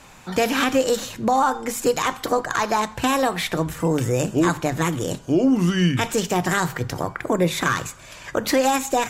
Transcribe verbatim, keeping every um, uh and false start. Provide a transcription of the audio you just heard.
Dann hatte ich morgens den Abdruck einer Perlonstrumpfhose oh. auf der Wange. Rosi. Hat sich da drauf gedruckt, ohne Scheiß. Und zuerst dachte